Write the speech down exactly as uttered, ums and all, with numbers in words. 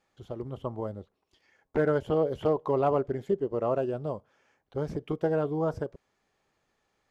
tus alumnos son buenos. Pero eso, eso colaba al principio, pero ahora ya no. Entonces, si tú te gradúas,